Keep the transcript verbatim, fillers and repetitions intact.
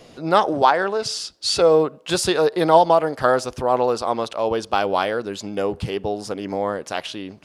not wireless. So just in all modern cars, the throttle is almost always by wire. There's no cables anymore. It's actually